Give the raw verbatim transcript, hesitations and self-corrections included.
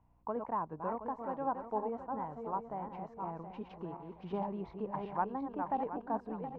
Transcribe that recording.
Kolikrát do roka sledovat pověstné zlaté české ručičky, žehlířky a švadlenky tady ukazují